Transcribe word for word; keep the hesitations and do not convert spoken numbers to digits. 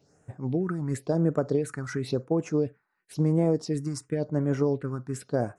Бурые, местами потрескавшиеся почвы сменяются здесь пятнами желтого песка,